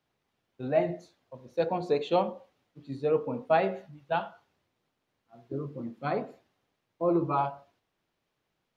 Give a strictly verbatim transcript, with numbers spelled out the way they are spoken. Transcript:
the length of the second section, which is zero point five meter, and zero point five all over